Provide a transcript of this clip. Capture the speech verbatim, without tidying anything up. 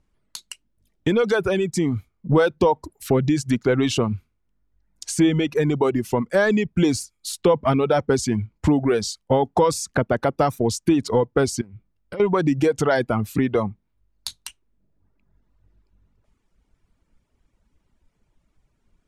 E no get anything wey talk for dis declaration say make anybody from any place stop another person progress or cause katakata for state or person. Everybody get right and freedom.